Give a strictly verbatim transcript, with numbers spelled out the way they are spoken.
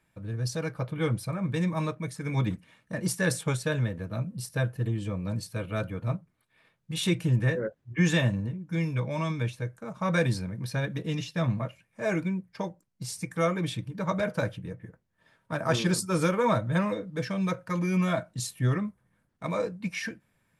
vesaire katılıyorum sana ama benim anlatmak istediğim o değil. Yani ister sosyal medyadan, ister televizyondan, ister radyodan bir şekilde Evet. düzenli günde on on beş dakika haber izlemek. Mesela bir eniştem var. Her gün çok istikrarlı bir şekilde haber takibi yapıyor. Hani aşırısı Hmm. da zarar ama ben o beş on dakikalığına istiyorum. Ama dik şu